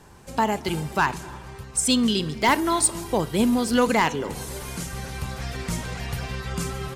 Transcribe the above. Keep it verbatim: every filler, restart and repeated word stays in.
Para triunfar, sin limitarnos, podemos lograrlo.